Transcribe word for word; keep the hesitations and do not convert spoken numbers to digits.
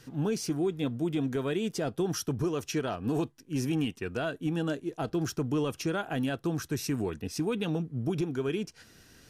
Мы сегодня будем говорить о том, что было вчера. Ну вот, извините, да, именно о том, что было вчера, а не о том, что сегодня. Сегодня мы будем говорить